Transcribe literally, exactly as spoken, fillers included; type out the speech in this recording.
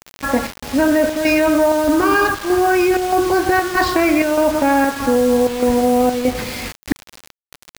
залишило матвою поза нашою хатою.